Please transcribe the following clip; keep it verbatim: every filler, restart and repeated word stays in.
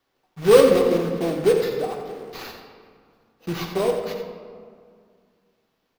You're looking for witch doctors. He spoke